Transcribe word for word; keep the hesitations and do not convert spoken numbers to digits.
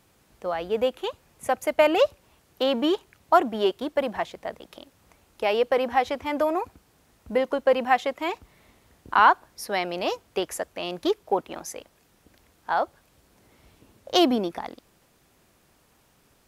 तो आइए देखें, सबसे पहले ए बी और बी ए की परिभाषिता देखें। क्या ये परिभाषित हैं दोनों? बिल्कुल परिभाषित हैं, आप स्वयं इन्हें देख सकते हैं इनकी कोटियों से। अब ए बी निकालें।